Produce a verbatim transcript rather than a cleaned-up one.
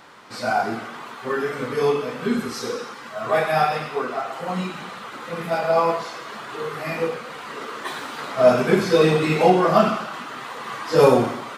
Society, where they're going to build a new facility. Uh, right now, I think we're about twenty, twenty-five dollars to handle. Uh, the new facility will be over one hundred. So